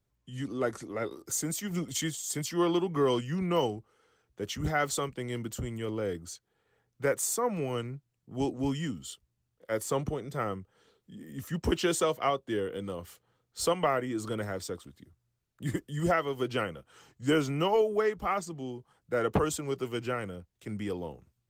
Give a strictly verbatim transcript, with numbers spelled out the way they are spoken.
you like like since you've since you were a little girl, you know that you have something in between your legs that someone will will use at some point in time. If you put yourself out there enough, somebody is going to have sex with you. You you have a vagina. There's no way possible that a person with a vagina can be alone.